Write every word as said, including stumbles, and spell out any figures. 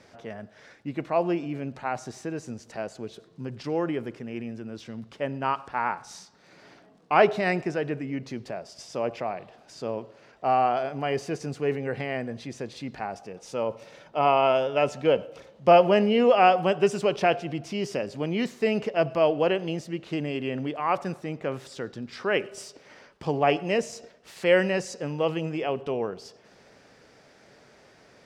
can. You could probably even pass the citizens test, which majority of the Canadians in this room cannot pass. I can because I did the YouTube test, so I tried. So uh, my assistant's waving her hand, and she said she passed it. So uh, that's good. But when you, uh, when, this is what ChatGPT says. When you think about what it means to be Canadian, we often think of certain traits: politeness, fairness, and loving the outdoors.